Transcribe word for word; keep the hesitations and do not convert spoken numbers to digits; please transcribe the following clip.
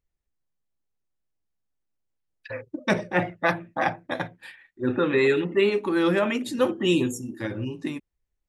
Eu também, eu não tenho, eu realmente não tenho, assim, cara, não tenho.